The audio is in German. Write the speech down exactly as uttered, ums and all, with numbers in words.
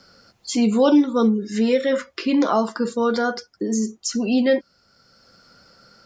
Sie wurden von Werefkin aufgefordert, zu ihnen